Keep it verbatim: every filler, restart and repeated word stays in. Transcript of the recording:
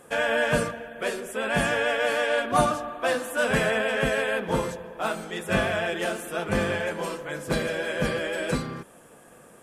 Venceremos, venceremos, a miseria sabremos vencer.